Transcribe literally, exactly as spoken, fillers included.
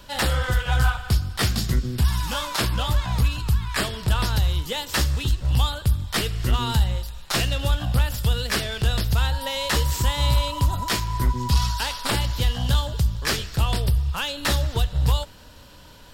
No, no, we don't die. Yes, we multiply. Anyone press will hear the fat lady sing. Act like you know Rico. I know what both.